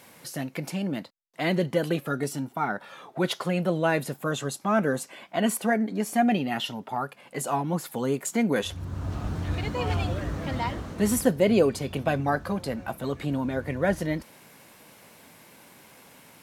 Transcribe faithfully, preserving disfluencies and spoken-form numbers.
percent containment, and the deadly Ferguson fire, which claimed the lives of first responders and has threatened Yosemite National Park, is almost fully extinguished. This is the video taken by Mark Coton, a Filipino-American resident